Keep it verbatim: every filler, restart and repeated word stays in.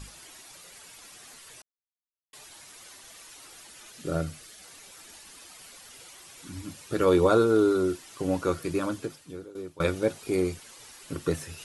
Claro. Ujú. Pero igual, como que objetivamente, yo creo que puedes ver que el P S